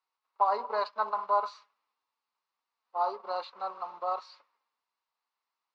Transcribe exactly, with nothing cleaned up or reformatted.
five rational numbers, five rational numbers